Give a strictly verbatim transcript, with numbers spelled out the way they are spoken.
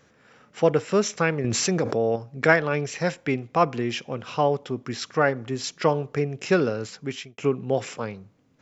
For the first time in Singapore, guidelines have been published on how to prescribe these strong painkillers which include morphine.